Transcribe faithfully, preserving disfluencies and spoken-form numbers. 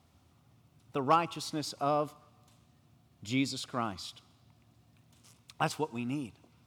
The righteousness of Jesus Christ. That's what we need.